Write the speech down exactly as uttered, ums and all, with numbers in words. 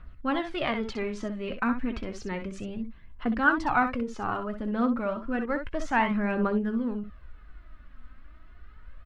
One of the editors of the Operatives magazine had gone to Arkansas with a mill girl who had worked beside her among the loom.